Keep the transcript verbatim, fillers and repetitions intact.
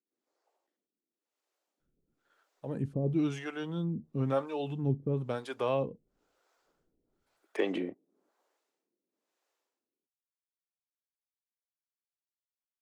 Ama ifade özgürlüğünün önemli olduğu noktalarda bence daha Entendi.